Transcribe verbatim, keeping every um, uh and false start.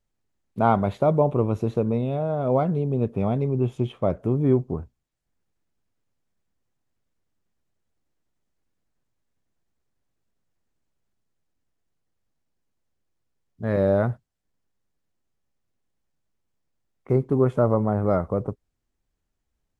Ah, mas tá bom, pra vocês também é o anime, né? Tem o anime do Street Fighter, tu viu, pô. É. Quem que tu gostava mais lá? Conta.